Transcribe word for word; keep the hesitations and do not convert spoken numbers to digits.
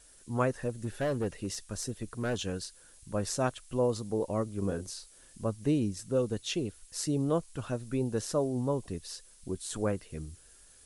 might have defended his specific measures by such plausible arguments, but these, though the chief, seem not to have been the sole motives which swayed him.